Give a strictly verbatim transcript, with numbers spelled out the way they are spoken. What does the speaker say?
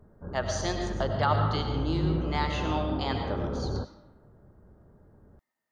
have since adopted new national anthems.